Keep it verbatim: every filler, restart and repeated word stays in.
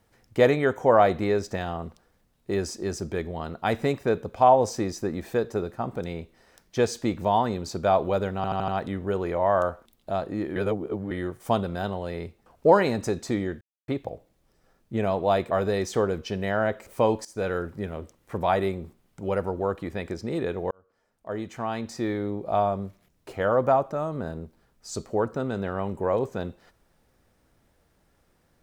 Getting your core ideas down is, is a big one. I think that the policies that you fit to the company just speak volumes about whether or not you really are, uh, you're, the, you're fundamentally oriented to your people. You know, like, are they sort of generic folks that are, you know, providing whatever work you think is needed, or are you trying to um, care about them and support them in their own growth? And